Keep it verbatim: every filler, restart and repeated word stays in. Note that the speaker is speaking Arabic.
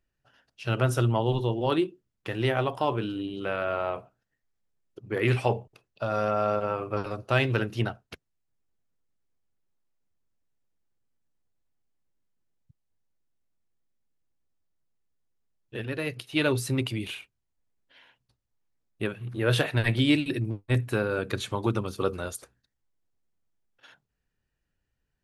عشان انا بنسى الموضوع ده طوالي. كان ليه علاقه بال بعيد الحب. آه... فالنتاين فالنتينا. القرايه كتيره والسن كبير. يا يا باشا، احنا جيل النت آه، كانش موجود لما اتولدنا يا اسطى.